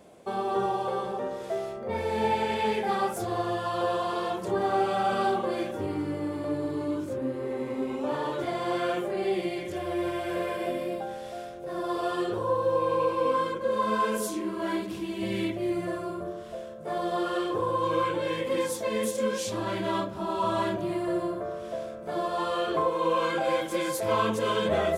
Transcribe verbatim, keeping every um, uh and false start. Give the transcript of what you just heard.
Shine upon you, the Lord lift his countenance